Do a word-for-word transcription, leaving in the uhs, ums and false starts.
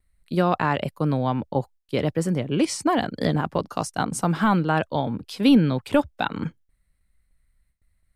Jag är ekonom och representerar lyssnaren i den här podcasten som handlar om kvinnokroppen.